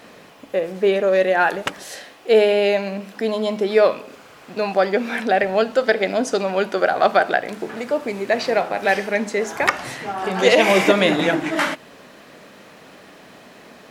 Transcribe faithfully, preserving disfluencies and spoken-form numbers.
eh, vero e reale. E quindi niente, io non voglio parlare molto perché non sono molto brava a parlare in pubblico, quindi lascerò parlare Francesca. Che invece è molto meglio.